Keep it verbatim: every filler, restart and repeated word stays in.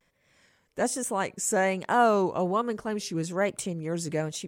That's just like saying, oh, a woman claims she was raped ten years ago and she